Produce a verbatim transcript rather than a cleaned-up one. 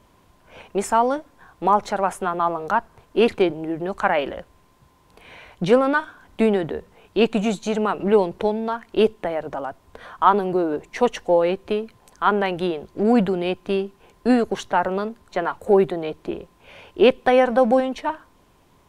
Мисалы, мал чарбасынан алынган эртенин үрүнө карайлы. Жылына дүйнөдө эки жүз жыйырма миллион тонна эт даярдалат. Анын көбү чочко эти, андан кийин уйдун эти, үй куштарынын жана койдун эти. Эт даярдоо боюнча